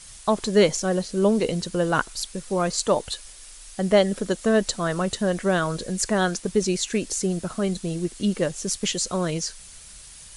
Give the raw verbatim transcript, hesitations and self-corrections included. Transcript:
After this I let a longer interval elapse before I stopped, and then for the third time I turned round and scanned the busy street scene behind me with eager, suspicious eyes.